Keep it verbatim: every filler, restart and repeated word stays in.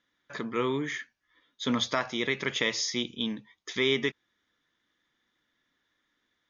Bruges sono stati retrocessi in Tweede.